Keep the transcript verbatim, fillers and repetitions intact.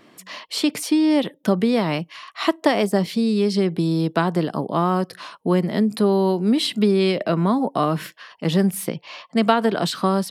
شي كتير طبيعي، حتى إذا في يجي ببعض الأوقات وإن أنتو مش بموقف جنسي. يعني بعض الأشخاص